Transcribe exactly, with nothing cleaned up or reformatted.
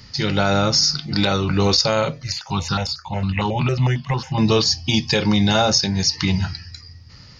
pecioladas, glandulosa-viscosas, con lóbulos muy profundos y terminadas en espina.